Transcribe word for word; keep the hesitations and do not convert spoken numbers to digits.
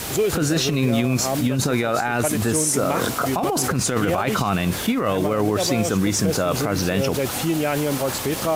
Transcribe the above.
positioning Yoon, Yoon Suk-yeol as this uh, almost conservative icon and hero, where we're seeing some recent uh, presidential